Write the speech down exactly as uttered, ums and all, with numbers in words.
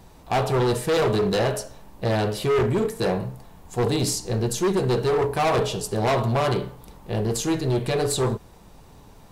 utterly failed in that, and he rebuked them for this. And it's written that they were covetous, they loved money, and it's written you cannot serve